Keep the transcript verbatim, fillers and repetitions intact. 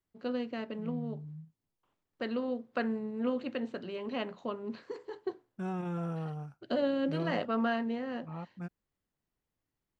ก็เลยกลายเป็นอืลูกมเป็นลูกเป็นลูกที่เป็นสัตว์เลี้ยงแทนคน อ่า เออนั่นแหละเนอะประมาณเนี้ยรักนะ